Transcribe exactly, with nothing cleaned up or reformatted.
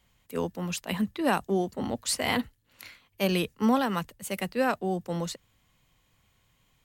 uupumusta ihan työuupumukseen. Eli molemmat sekä työuupumus